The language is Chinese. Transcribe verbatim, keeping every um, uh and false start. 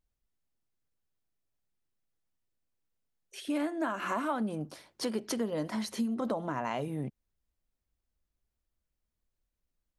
天呐，还好你这个这个人他是听不懂马来语。